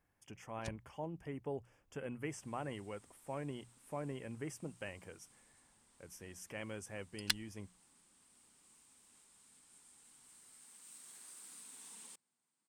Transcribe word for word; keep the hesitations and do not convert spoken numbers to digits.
to try and con people to invest money with phony, phony investment bankers. It says scammers have been using